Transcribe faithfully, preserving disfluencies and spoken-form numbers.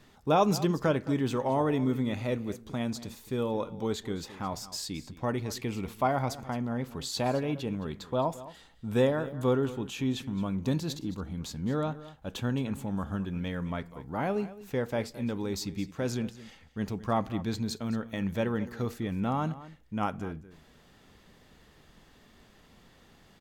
Loudoun's Democratic leaders are already moving ahead with plans to fill Boysko's House seat. The party has scheduled a firehouse primary for Saturday, January twelfth. There, voters will choose from among dentist Ibrahim Samira, attorney and former Herndon Mayor Mike O'Reilly, Fairfax N double A C P president, rental property business owner, and veteran Kofi Annan, not the